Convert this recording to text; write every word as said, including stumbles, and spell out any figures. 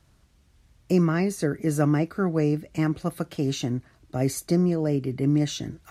A miser is a microwave amplification by stimulated emission